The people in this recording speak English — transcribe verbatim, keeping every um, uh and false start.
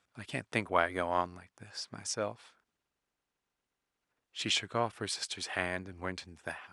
I can't think why I go on like this myself. She shook off her sister's hand and went into the house.